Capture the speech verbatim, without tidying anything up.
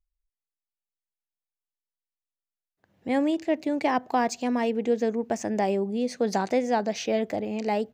मैं उम्मीद करती हूँ कि आपको आज की हमारी वीडियो ज़रूर पसंद आई होगी। इसको ज़्यादा से ज़्यादा शेयर करें, लाइक